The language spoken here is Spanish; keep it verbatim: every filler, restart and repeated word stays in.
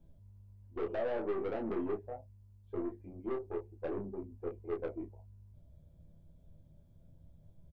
Dotada de gran belleza, se distinguió por su talento interpretativo.